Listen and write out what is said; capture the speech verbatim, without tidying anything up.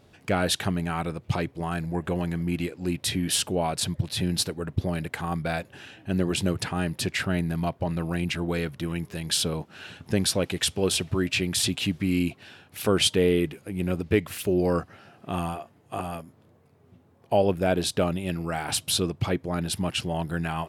guys coming out of the pipeline were going immediately to squads and platoons that were deploying to combat, and there was no time to train them up on the Ranger way of doing things. So things like explosive breaching, C Q B, first aid, you know, the big four, uh, uh, all of that is done in RASP. So the pipeline is much longer now.